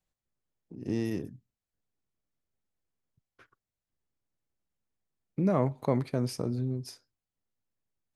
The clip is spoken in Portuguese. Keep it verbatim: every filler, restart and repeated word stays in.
E. Não, como que é nos Estados Unidos?